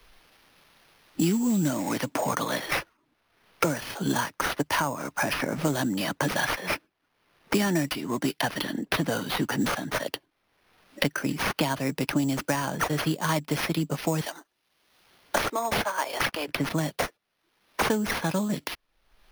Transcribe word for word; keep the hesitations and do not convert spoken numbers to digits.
You will know where the portal is. Earth lacks the power pressure Volumnia possesses. The energy will be evident to those who can sense it. A crease gathered between his brows as he eyed the city before them. A small sigh escaped his lips, so subtle it